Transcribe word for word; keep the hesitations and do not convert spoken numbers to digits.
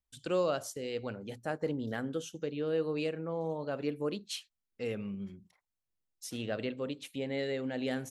Nosotros hace, bueno, ya está terminando su periodo de gobierno Gabriel Boric. Em, sí, Gabriel Boric viene de una alianza